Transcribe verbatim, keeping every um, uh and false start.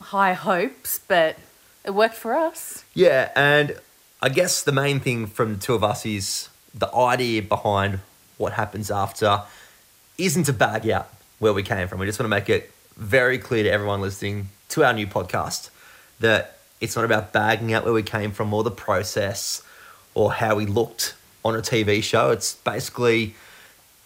high hopes, but it worked for us. Yeah, and I guess the main thing from the two of us is the idea behind what happens after isn't to bag out where we came from. We just want to make it very clear to everyone listening to our new podcast that it's not about bagging out where we came from or the process or how we looked on a T V show. It's basically